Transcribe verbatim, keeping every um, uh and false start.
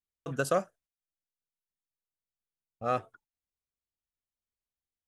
ده صح؟ اه.